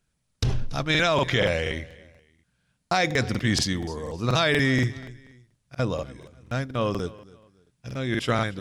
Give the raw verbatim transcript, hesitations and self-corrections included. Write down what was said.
I mean, okay. I get the P C world. And Heidi, I love you. I know that, I know you're trying to